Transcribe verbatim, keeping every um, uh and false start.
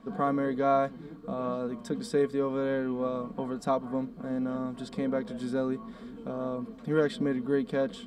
The primary guy, uh, they took the safety over there, to, uh, over the top of him, and uh, just came back to Gisele. Uh, he actually made a great catch.